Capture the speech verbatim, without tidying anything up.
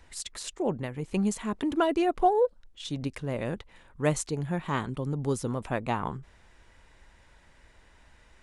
"Most extraordinary thing has happened, my dear Paul," she declared, resting her hand on the bosom of her gown.